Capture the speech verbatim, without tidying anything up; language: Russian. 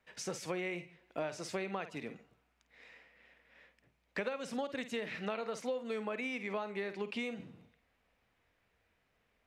со своей, со своей матерью. Когда вы смотрите на родословную Марии в Евангелии от Луки,